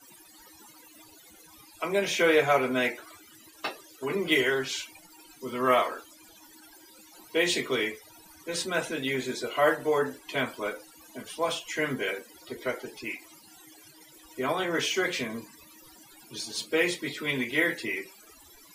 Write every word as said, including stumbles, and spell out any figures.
I'm going to show you how to make wooden gears with a router. Basically, this method uses a hardboard template and flush trim bit to cut the teeth. The only restriction is the space between the gear teeth